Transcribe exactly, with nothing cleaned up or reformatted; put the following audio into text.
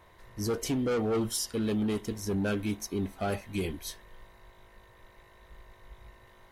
The Timberwolves eliminated the Nuggets in five games.